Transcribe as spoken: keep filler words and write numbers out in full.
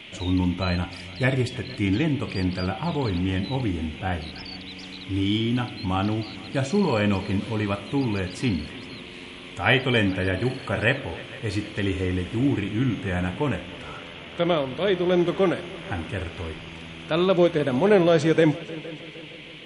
Sunnuntaina järjestettiin lentokentällä avoimien ovien päivä. Niina, Manu ja Suloenokin olivat tulleet sinne. Taitolentäjä Jukka Repo esitteli heille juuri ylpeänä konettaan. Tämä on taitolentokone, hän kertoi. Tällä voi tehdä monenlaisia temppuja.